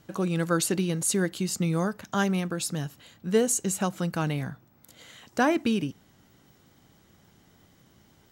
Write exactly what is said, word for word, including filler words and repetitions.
Medical University in Syracuse, New York. I'm Amber Smith. This is HealthLink on Air. Diabetes